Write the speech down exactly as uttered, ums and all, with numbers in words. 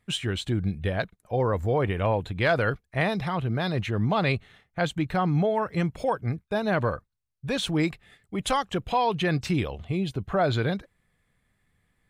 your student debt or avoid it altogether, and how to manage your money has become more important than ever. This week, we talked to Paul Gentile. He's the president